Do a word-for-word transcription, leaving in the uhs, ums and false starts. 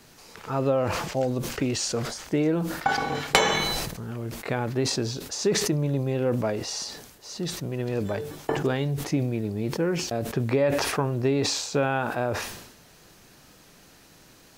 other old piece of steel. I will cut. This is sixty millimeter by sixty millimeter by twenty millimeters. Uh, to get from this uh, uh,